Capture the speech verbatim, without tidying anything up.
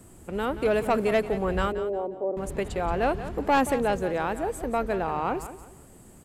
Eu le fac direct cu mâna, nu am formă specială. După aia se glazurează, se bagă la ars.